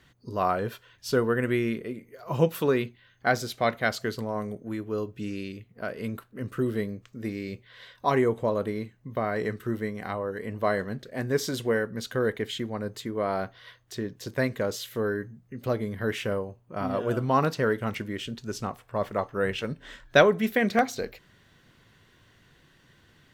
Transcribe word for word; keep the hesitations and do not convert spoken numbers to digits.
live. So we're going to be, hopefully, as this podcast goes along, we will be uh, in- improving the audio quality by improving our environment. And this is where Miss Couric, if she wanted to uh, to to thank us for plugging her show uh, yeah. with a monetary contribution to this not-for-profit operation, that would be fantastic.